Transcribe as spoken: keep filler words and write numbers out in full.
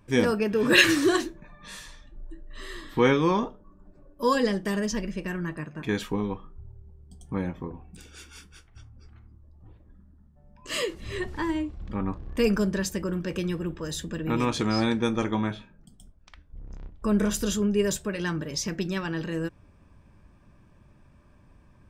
Lo que tu corazón. Fuego. O el altar de sacrificar una carta. ¿Qué es fuego? Voy a fuego. Ay. ¿O no? Te encontraste con un pequeño grupo de supervivientes. No, no, se me van a intentar comer. Con rostros hundidos por el hambre, se apiñaban alrededor.